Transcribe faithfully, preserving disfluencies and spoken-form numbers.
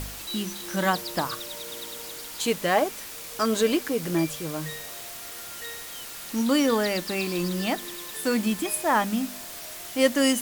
Икрота. Читает Анжелика Игнатьева. Было это или нет, судите сами. Эту